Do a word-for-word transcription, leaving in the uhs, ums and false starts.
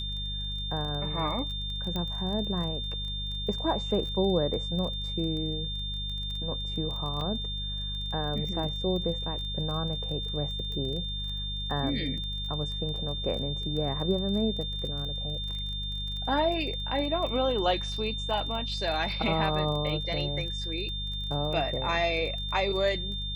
Um, uh-huh. Because I've heard like it's quite straightforward. It's not too, not too hard. Um, mm-hmm. So I saw this like banana cake recipe. Um, mm. I was thinking of getting into. Yeah, have you ever made the banana cake? I I don't really like sweets that much, so I oh, haven't baked okay. anything sweet. Oh, but okay. I I would